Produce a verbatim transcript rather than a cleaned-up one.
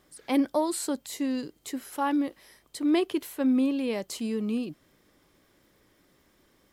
And also to to fam- to make it familiar to your needs.